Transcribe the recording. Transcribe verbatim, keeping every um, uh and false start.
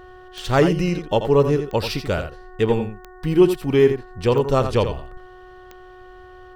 সাঈদীর অপরাধের অস্বীকার এবং পিরোজপুরের জনতার জবাব